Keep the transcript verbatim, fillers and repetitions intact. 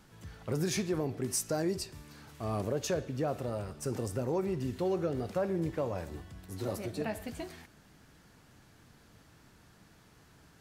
Разрешите вам представить а, врача-педиатра Центра здоровья, диетолога Наталью Николаевну. Здравствуйте. Здравствуйте.